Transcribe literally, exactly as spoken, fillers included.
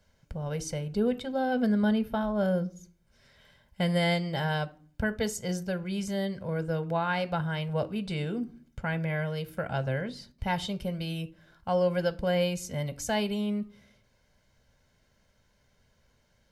People always say, do what you love and the money follows. And then uh, purpose is the reason or the why behind what we do, primarily for others. Passion can be all over the place and exciting.